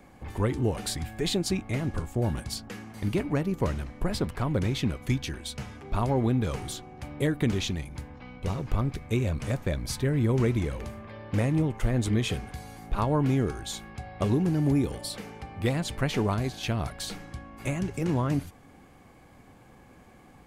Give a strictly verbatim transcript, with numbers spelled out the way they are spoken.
Great looks, efficiency, and performance. And get ready for an impressive combination of features: power windows, air conditioning, Blaupunkt A M F M stereo radio, manual transmission, power mirrors, aluminum wheels, gas pressurized shocks, and inline